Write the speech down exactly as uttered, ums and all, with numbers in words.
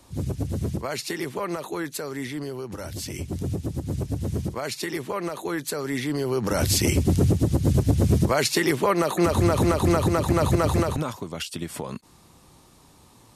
Ваш телефон находится в режиме вибрации. Ваш телефон находится в режиме вибрации. Ваш телефон нахуй нахуй нахуй нахуй нахуй нахуй нахуй нахуй нахуй ваш телефон.